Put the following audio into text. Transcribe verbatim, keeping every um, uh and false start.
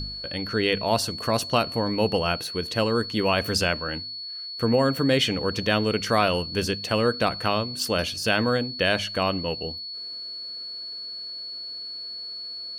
and create awesome cross-platform mobile apps with Telerik U I for Xamarin. For more information or to download a trial, visit telerik.com slash Xamarin dash Gone Mobile.